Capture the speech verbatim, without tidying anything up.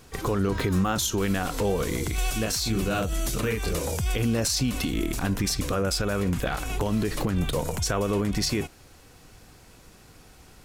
Con lo que más suena hoy, la ciudad retro en la City, anticipadas a la venta con descuento, sábado veintisiete.